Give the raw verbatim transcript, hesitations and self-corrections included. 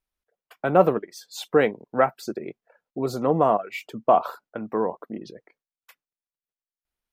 Another release, Spring Rhapsody, was an homage to Bach and Baroque music.